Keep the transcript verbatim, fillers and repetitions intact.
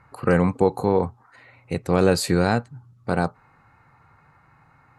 correr un poco eh, toda la ciudad para